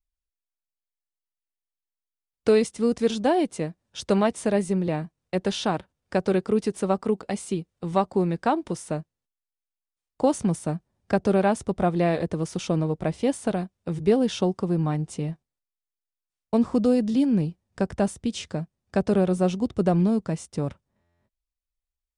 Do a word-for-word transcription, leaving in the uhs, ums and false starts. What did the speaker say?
То есть вы утверждаете, что мать сыра Земля – это шар, который крутится вокруг оси в вакууме кампуса космоса, который раз поправляю этого сушеного профессора в белой шелковой мантии. Он худой и длинный, как та спичка, которую разожгут подо мною костер.